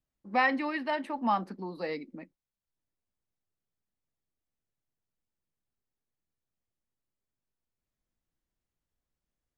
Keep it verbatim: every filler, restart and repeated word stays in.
Bence o yüzden çok mantıklı uzaya gitmek.